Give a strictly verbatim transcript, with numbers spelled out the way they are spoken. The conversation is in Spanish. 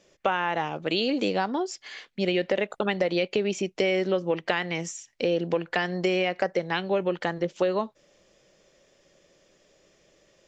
para abril, digamos, mire, yo te recomendaría que visites los volcanes, el volcán de Acatenango, el volcán de Fuego.